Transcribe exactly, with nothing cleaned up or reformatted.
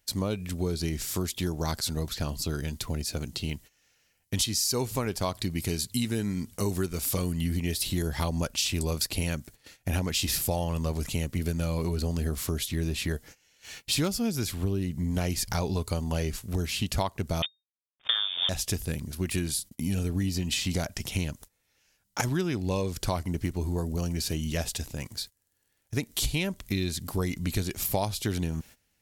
Smudge was a first-year Rocks and Ropes counselor in twenty seventeen. And she's so fun to talk to because even over the phone, you can just hear how much she loves camp and how much she's fallen in love with camp, even though it was only her first year this year. She also has this really nice outlook on life where she talked about yes to things, which is, you know, the reason she got to camp. I really love talking to people who are willing to say yes to things. I think camp is great because it fosters an